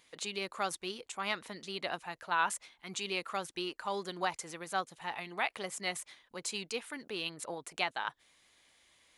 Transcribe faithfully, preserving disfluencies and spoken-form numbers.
Julia Crosby, triumphant leader of her class, and Julia Crosby, cold and wet as a result of her own recklessness, were two different beings altogether.